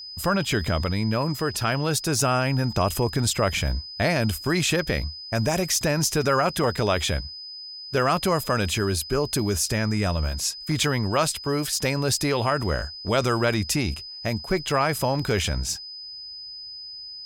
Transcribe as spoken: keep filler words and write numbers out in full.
Furniture company known for timeless design and thoughtful construction, and free shipping, and that extends to their outdoor collection. Their outdoor furniture is built to withstand the elements, featuring rust-proof stainless steel hardware, weather-ready teak, and quick-dry foam cushions.